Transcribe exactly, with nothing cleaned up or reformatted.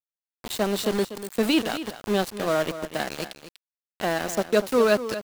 känner sig lite förvirrad, om jag ska vara riktigt ärlig. Så att jag tror att